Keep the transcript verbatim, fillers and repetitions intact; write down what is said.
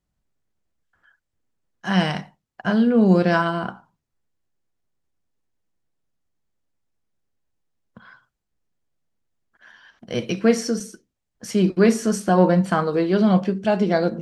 Eh, allora, e, e questo, s- sì, questo stavo pensando, perché io sono più pratica